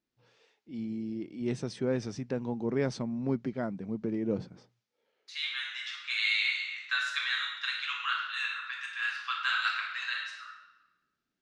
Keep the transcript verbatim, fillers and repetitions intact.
Y, y esas ciudades así tan concurridas son muy picantes, muy peligrosas. Sí, me han dicho que estás caminando tranquilo por las playas, de repente te hace falta la cartera esta.